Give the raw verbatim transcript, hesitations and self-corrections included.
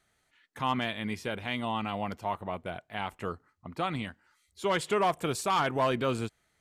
comment, and he said, hang on, I want to talk about that after I'm done here. So I stood off to the side while he does his